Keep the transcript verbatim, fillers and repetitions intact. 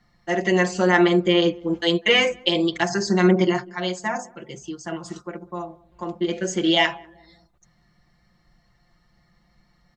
poder tener solamente el punto de interés. En mi caso solamente las cabezas, porque si usamos el cuerpo completo sería